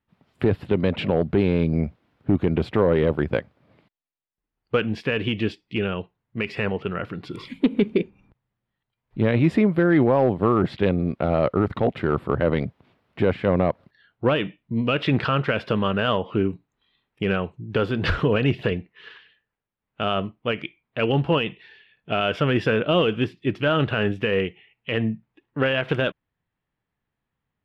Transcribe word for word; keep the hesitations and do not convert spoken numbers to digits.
fifth dimensional being who can destroy everything. But instead he just, you know, makes Hamilton references. Yeah, he seemed very well versed in uh, Earth culture for having just shown up. Right, much in contrast to Mon-El, who, you know, doesn't know anything. Um, like, at one point, uh, somebody said, oh, this, it's Valentine's Day, and right after that,